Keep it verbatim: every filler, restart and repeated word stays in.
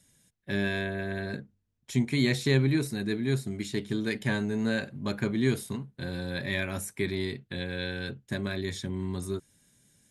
Ee, Çünkü yaşayabiliyorsun, edebiliyorsun. Bir şekilde kendine bakabiliyorsun. Ee, eğer askeri e, temel yaşamımızı